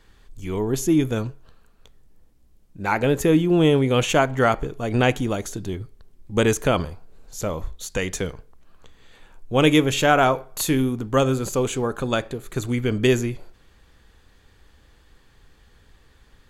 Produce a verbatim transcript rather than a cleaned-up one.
You'll receive them. Not going to tell you when. We're going to shock drop it like Nike likes to do. But it's coming. So stay tuned. Want to give a shout out to the Brothers in Social Work Collective because we've been busy.